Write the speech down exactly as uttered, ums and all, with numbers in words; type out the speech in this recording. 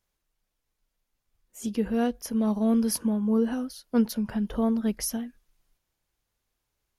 Sie gehört zum Arrondissement Mulhouse und zum Kanton Rixheim.